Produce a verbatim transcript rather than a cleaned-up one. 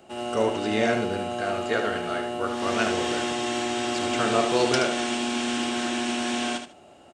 go to the end and then down at the other end. I work on that a little bit. So turn it up a little bit.